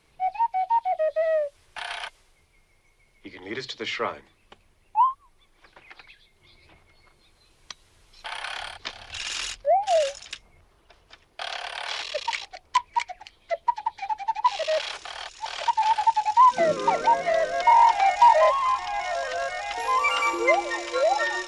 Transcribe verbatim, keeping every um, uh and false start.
He can lead us to the shrine.